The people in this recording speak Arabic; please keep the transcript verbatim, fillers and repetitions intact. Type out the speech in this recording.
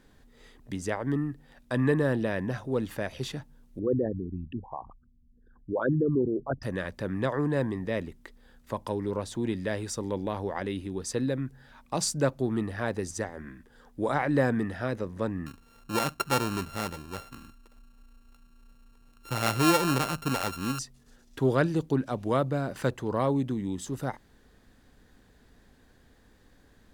بزعم أننا لا نهوى الفاحشة ولا نريدها، وأن مروءتنا تمنعنا من ذلك، فقول رسول الله صلى الله عليه وسلم أصدق من هذا الزعم، وأعلى من هذا الظن، وأكبر من هذا الوهم. فها هي امرأة العزيز تغلق الأبواب فتراود يوسف